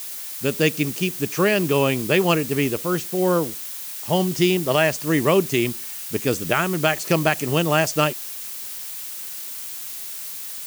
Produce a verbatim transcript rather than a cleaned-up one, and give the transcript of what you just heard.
that they can keep the trend going. They want it to be the first four home team, the last three road team, because the Diamondbacks come back and win last night.